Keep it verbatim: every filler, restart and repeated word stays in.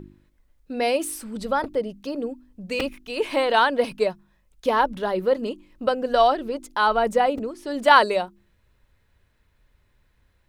ਮੈਂ ਇਸ ਸੂਝਵਾਨ ਤਰੀਕੇ ਨੂੰ ਦੇਖ ਕੇ ਹੈਰਾਨ ਰਹਿ ਗਿਆ! ਕੈਬ ਡਰਾਈਵਰ ਨੇ ਬੰਗਲੌਰ ਵਿੱਚ ਆਵਾਜਾਈ ਨੂੰ ਸੁਲਝਾ ਲਿਆ!